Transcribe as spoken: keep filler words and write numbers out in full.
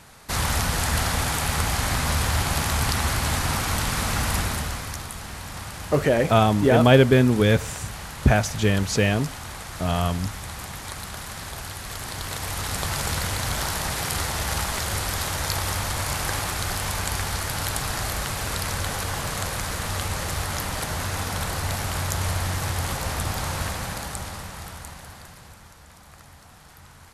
Okay. Um, yep. It might have been with Pass the Jam Sam. Um,